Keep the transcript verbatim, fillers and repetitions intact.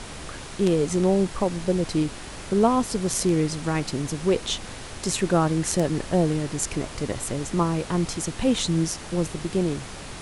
is, in all probability, the last of a series of writings of which, disregarding certain earlier disconnected essays, my Anticipations was the beginning.